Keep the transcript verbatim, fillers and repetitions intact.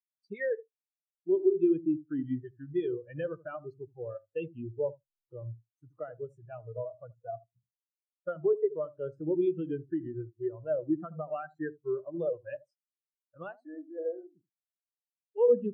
Here, what we do with these previews, if you're new and never found this before, thank you, welcome, subscribe, listen, download, all that fun stuff. So on Boise State Broncos, so what we usually do in previews, as we all know, we talked about last year for a little bit. And last year, uh, what would you